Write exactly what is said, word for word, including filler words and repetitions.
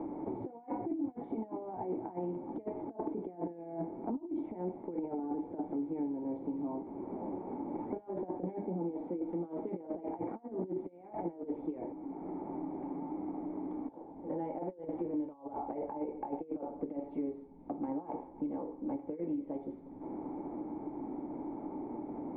So I pretty much, you know, I, I get stuff together. I'm always transporting a lot of stuff from here in the nursing home. When I was at the nursing home yesterday from Mount City, I was like, I kind of live there and I live here. And I, I really have given it all up. I, I, I gave up the best years of my life. You know, my thirties, I just...